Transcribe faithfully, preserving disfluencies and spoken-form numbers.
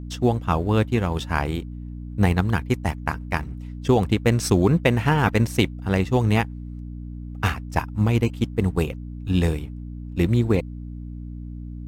ช่วง power ที่เราใช้ในน้ำหนักที่แตกต่างกันช่วงที่เป็นศูนย์เป็นห้าเป็นสิบอะไรช่วงเนี้ยอาจจะไม่ได้คิดเป็นเวทเลยหรือมีเวท